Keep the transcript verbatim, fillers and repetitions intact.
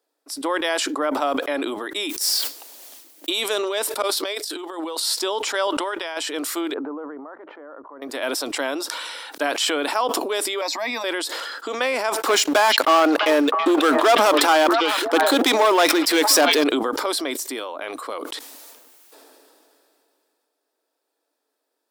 It's DoorDash, Grubhub, and Uber Eats. Even with Postmates, Uber will still trail DoorDash in food delivery market share, according to Edison Trends. That should help with U S regulators who may have pushed back on an Uber Grubhub tie-up, but could be more likely to accept an Uber Postmates deal, end quote.